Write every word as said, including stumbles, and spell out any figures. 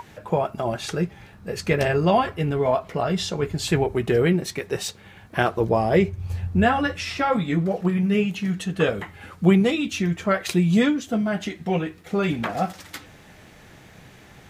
quite nicely. Let's get our light in the right place so we can see what we're doing. Let's get this out the way. Now let's show you what we need you to do. We need you to actually use the Magic Bullet cleaner